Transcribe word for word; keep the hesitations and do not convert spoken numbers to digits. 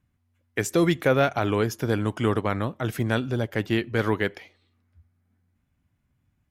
Está ubicada al oeste del núcleo urbano, al final de la calle Berruguete.